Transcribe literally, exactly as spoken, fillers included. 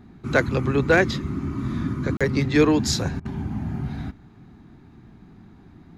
Так наблюдать, как они дерутся.